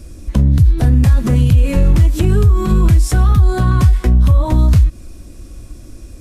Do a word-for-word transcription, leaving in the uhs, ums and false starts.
Another year with you is all I